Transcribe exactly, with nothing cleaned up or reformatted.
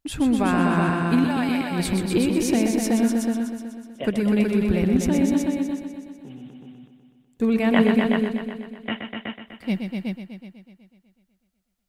Hun var ildrig, hvis hun ikke sagde det til dig, fordi hun ikke ville blande sig i det. Du vil gerne vide det? Okay.